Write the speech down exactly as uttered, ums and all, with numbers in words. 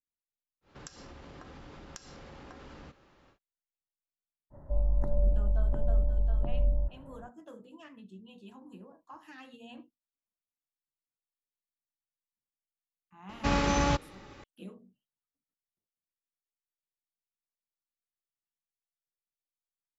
từ từ từ từ từ từ em em vừa nói cái từ tiếng Anh thì chị nghe chị không hiểu. Có hai gì em? À, kiểu